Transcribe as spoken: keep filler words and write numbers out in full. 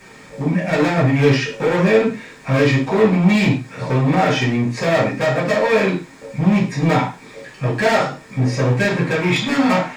ומעליו יש אוהל, הרי שכל מי וכל מה שנמצא בתחת האוהל נטמע. על כך מסרטט את המשנה